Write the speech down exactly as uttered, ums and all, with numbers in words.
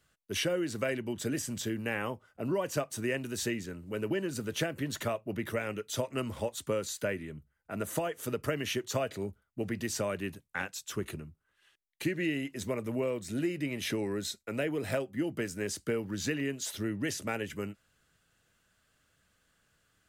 The show is available to listen to now and right up to the end of the season, when the winners of the Champions Cup will be crowned at Tottenham Hotspur Stadium and the fight for the Premiership title will be decided at Twickenham. Q B E is one of the world's leading insurers and they will help your business build resilience through risk management.